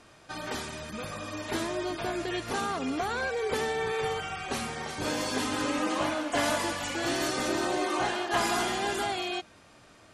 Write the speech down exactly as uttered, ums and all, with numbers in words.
장단점들이 참 많은데 혼자 붙은